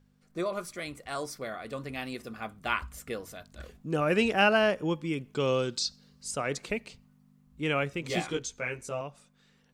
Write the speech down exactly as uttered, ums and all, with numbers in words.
They all have strengths elsewhere. I don't think any of them have that skill set, though. No, I think Ella would be a good sidekick. You know, I think yeah. she's good to bounce off.